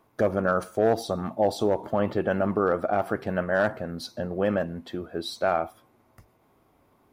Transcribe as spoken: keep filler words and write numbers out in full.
Governor Folsom also appointed a number of African Americans and women to his staff.